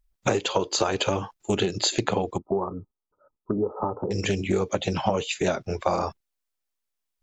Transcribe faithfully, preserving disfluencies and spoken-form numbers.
Waltraud Seiter wurde in Zwickau geboren, wo ihr Vater Ingenieur bei den Horch-Werken war.